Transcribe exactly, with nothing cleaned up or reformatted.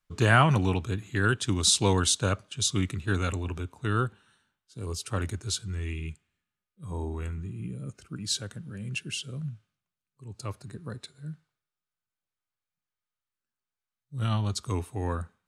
down a little bit here to a slower step, just so you can hear that a little bit clearer. So let's try to get this in the, oh, in the uh, three second range or so. A little tough to get right to there. Well, let's go for